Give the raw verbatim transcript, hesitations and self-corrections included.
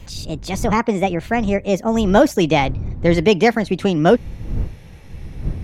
It just so happens that your friend here is only mostly dead. There's a big difference between most...